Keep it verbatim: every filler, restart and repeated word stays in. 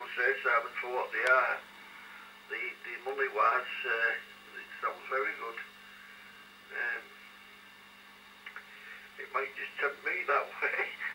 say Simon for what they are. The, the money was, uh, it sounds very good. Um, it might just tempt me that way.